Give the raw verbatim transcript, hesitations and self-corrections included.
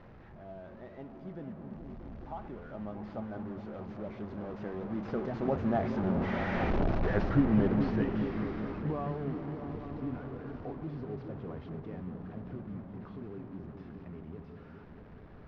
and even popular among some members of Russia's military elite. So, so what's next? I mean, has Putin made a mistake? Well, you know, this is all speculation again, and Putin clearly isn't an idiot.